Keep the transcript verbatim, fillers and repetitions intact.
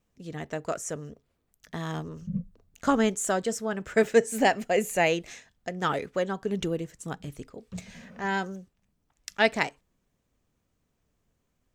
you know, they've got some um, comments. So I just want to preface that by saying, uh, no, we're not going to do it if it's not ethical. Um, okay.